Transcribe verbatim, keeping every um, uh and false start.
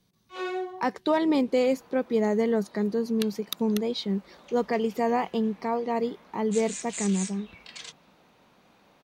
Actualmente es propiedad de Los Cantos Music Foundation, localizada en Calgary, Alberta, Canadá.